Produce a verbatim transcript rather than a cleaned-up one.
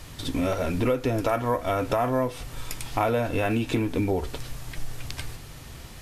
دلوقتي هنتعرف على يعني ايه كلمة import.